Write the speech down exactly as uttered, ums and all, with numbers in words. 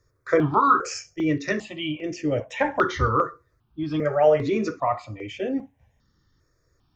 convert the intensity into a temperature using the Rayleigh Jeans approximation,